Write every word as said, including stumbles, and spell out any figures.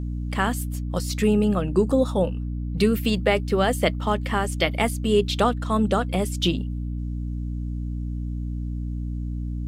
podcasts, or streaming on Google Home. Do feedback to us at podcast at s p h dot com dot s g.